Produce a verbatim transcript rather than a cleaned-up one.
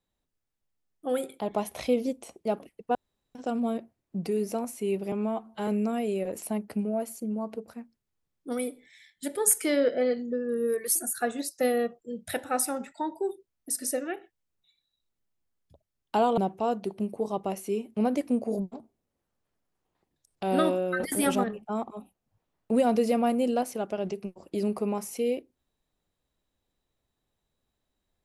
Oui. Elle passe très vite. Il y a c'est pas seulement deux ans, c'est vraiment un an et heu, cinq mois, six mois à peu près. Oui, je pense que euh, le, le- ça sera juste euh, une préparation du concours. Est-ce que c'est vrai? Alors, on n'a pas de concours à passer. On a des concours bons. Non, pour Euh, la on- deuxième j'en ai année. un. un- Oui, en deuxième année, là, c'est la période des concours. Ils ont commencé